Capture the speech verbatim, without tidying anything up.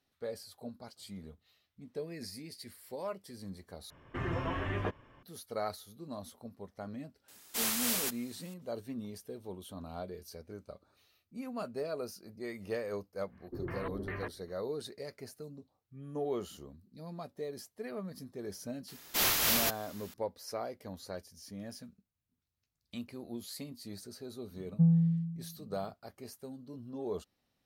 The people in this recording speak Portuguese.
espécies compartilham. Então existem fortes indicações. Os traços do nosso comportamento têm origem darwinista, evolucionária, etcétera e tal. E uma delas, que é o que eu quero, onde eu quero chegar hoje, é a questão do nojo. É uma matéria extremamente interessante na, no PopSci, que é um site de ciência, em que os cientistas resolveram estudar a questão do nojo.